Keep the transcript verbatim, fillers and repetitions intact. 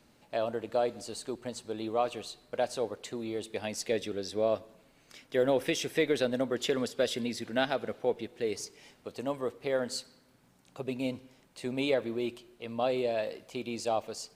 uh, under the guidance of School Principal Lee Rogers, but that's over two years behind schedule as well. There are no official figures on the number of children with special needs who do not have an appropriate place, but the number of parents coming in to me every week in my uh, T D's office